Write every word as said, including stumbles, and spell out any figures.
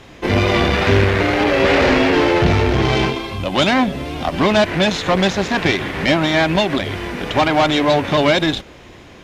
The winner, a brunette miss from Mississippi, Mary Ann Mobley. The twenty-one-year-old co-ed is